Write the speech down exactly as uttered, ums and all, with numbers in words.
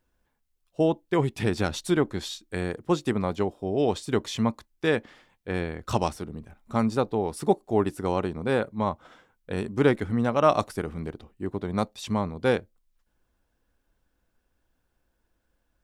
放っておいて、じゃあ出力し、えー、ポジティブな情報を出力しまくって、えー、カバーするみたいな感じだとすごく効率が悪いので、まあえー、ブレーキを踏みながらアクセルを踏んでるということになってしまうので、